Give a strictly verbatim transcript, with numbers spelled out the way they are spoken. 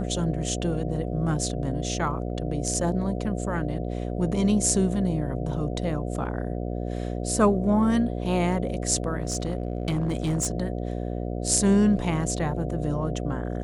understood that it must have been a shock to be suddenly confronted with any souvenir of the hotel fire. So one had expressed it, and the incident soon passed out of the village mind.